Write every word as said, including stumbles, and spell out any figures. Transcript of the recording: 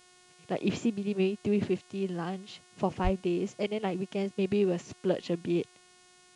like if C B D maybe three fifty lunch for five days and then like weekends maybe we'll splurge a bit